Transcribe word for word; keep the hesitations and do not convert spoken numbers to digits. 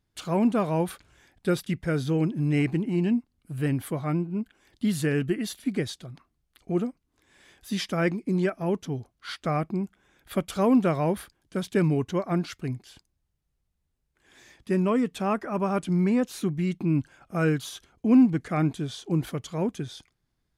trauen darauf, dass die Person neben ihnen, wenn vorhanden, dieselbe ist wie gestern. Oder sie steigen in ihr Auto, starten, vertrauen darauf, dass der Motor anspringt. Der neue Tag aber hat mehr zu bieten als Unbekanntes und Vertrautes.